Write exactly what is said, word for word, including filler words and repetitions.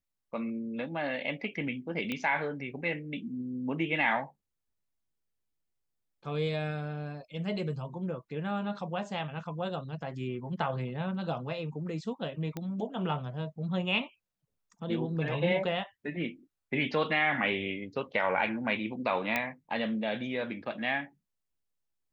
Còn nếu mà em thích thì mình có thể đi xa hơn, thì không biết em định muốn đi cái nào. Thôi ờ, em thấy đi Bình Thuận cũng được, kiểu nó nó không quá xa mà nó không quá gần á, tại vì Vũng Tàu thì nó nó gần quá, em cũng đi suốt rồi, em đi cũng bốn năm lần rồi thôi, cũng hơi ngán. Nó đi Nhiều Bình Thuận cũng thế. ok á. Thế thì thế thì chốt nha mày, chốt kèo là anh với mày đi Vũng Tàu nha, à nhầm, là đi ờ, Bình Thuận nha.